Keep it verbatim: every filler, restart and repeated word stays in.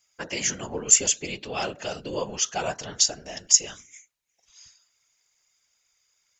Mateix una evolució espiritual que el du a buscar la transcendència.